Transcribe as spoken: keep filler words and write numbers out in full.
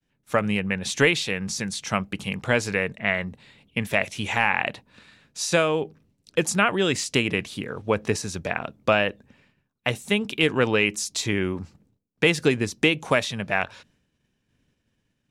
from the administration since Trump became president, and in fact, he had. So it's not really stated here what this is about, but I think it relates to basically this big question about